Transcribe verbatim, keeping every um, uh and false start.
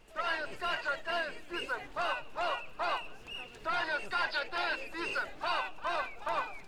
Tańec, skacze, ten z pisem, hop, hop, hop. Tańec, skacze, ten z pisem, hop, hop, hop.